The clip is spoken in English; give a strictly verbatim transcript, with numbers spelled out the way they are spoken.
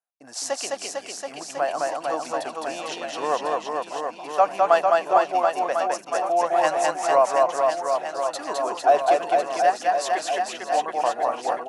In the second, second, second, second, in which my uncle Toby took to Egypt, he thought he might find my four hands and drop, to which I have given exact description of former partner work.